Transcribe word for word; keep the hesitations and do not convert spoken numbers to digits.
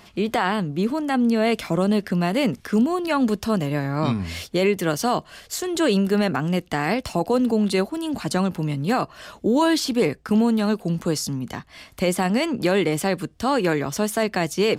일단 미혼 남녀의 결혼을 금하는 금혼령부터 내려요. 음. 예를 들어서 순조 임금의 막내딸 덕원공주의 혼인 과정을 보면요. 오월 십일 금혼령을 공포했습니다. 대상은 열네 살부터 열여섯 살까지의